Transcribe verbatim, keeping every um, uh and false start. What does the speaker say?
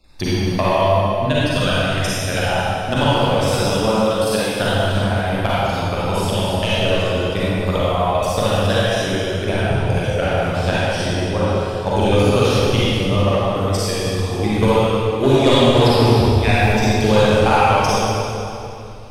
A, nem tudom emlékezni rá, nem akkor a szezonban, hanem szerintem már párhuzamra hoztam egy az előtt, amikor a San az első irányítás rájön lehetőség volt, ahol az utolsó két hónapra, amikor visszajött a Covid-ról, olyan most játszik volt állatot.